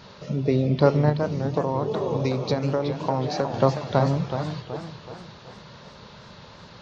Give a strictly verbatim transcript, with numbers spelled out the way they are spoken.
The Internet brought the general concept of time